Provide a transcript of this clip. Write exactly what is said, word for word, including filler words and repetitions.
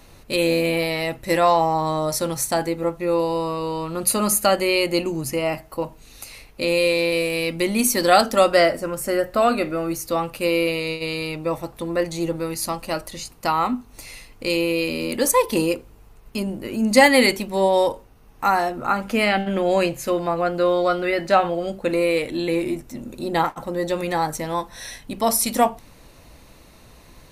E però sono state proprio, non sono state deluse, ecco. E bellissimo, tra l'altro, vabbè, siamo stati a Tokyo, abbiamo visto anche, abbiamo fatto un bel giro, abbiamo visto anche altre città. E lo sai che in, in genere, tipo, eh, anche a noi, insomma, quando, quando viaggiamo, comunque le, le- in A- quando viaggiamo in Asia, no? I posti troppo